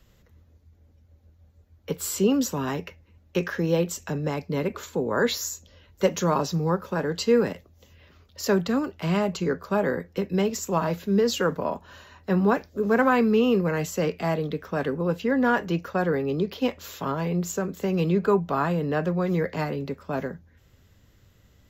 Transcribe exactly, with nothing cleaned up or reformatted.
it seems like it creates a magnetic force that draws more clutter to it. So don't add to your clutter. It makes life miserable. And what, what do I mean when I say adding to clutter? Well, if you're not decluttering and you can't find something and you go buy another one, you're adding to clutter.